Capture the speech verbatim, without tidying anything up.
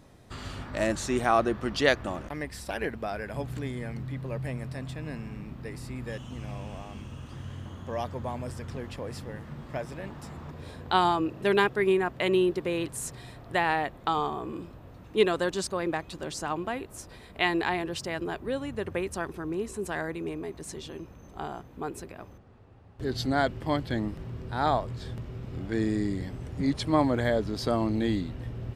and see how they project on it. I'm excited about it. Hopefully um, people are paying attention and they see that, you know, um, Barack Obama is the clear choice for president. Um, they're not bringing up any debates that, um, you know, they're just going back to their sound bites. And I understand that really the debates aren't for me since I already made my decision uh, months ago. It's not pointing out the, each moment has its own need.